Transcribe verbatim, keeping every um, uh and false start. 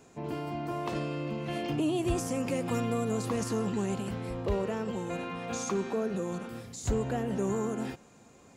Y dicen que cuando los besos mueren por amor, su color, su calor